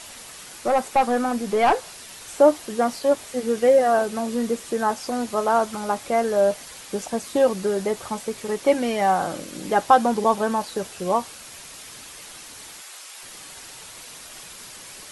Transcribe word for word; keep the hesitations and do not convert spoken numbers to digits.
Voilà, c'est pas vraiment l'idéal. Sauf, bien sûr, si je vais euh, dans une destination, voilà, dans laquelle euh, je serais sûre de d'être en sécurité, mais euh, il n'y a pas d'endroit vraiment sûr, tu vois.